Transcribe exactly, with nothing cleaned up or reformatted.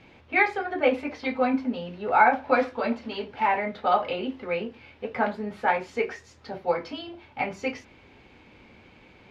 Here are some of the basics you're going to need. You are, of course, going to need pattern twelve eighty-three. It comes in size six to fourteen and six